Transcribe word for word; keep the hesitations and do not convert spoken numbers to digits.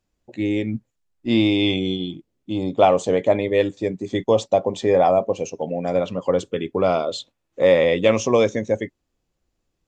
King, y, y, claro, se ve que a nivel científico está considerada, pues eso, como una de las mejores películas, eh, ya no solo de ciencia ficción.